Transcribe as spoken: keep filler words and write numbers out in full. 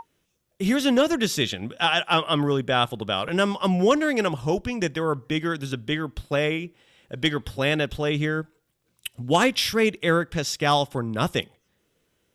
Here's another decision I, I'm really baffled about, and I'm I'm wondering and I'm hoping that there are bigger there's a bigger play, a bigger plan at play here. Why trade Eric Paschall for nothing?